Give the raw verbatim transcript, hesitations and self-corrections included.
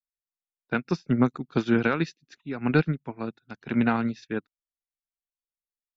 Tento snímek ukazuje realistický a moderní pohled na kriminální svět.